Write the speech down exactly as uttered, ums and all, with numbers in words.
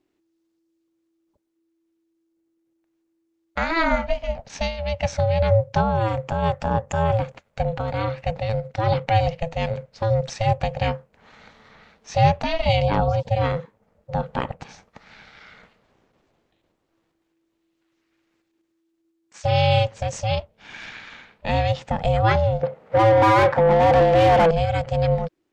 Ah, vi que, sí, vi que subieron todas, todas, todas, todas las temporadas que tienen, todas las pelis que tienen. Son siete, creo. Siete y la última, dos partes. Sí, sí, sí. He visto. Igual, no nada como leer el libro. El libro tiene mucho.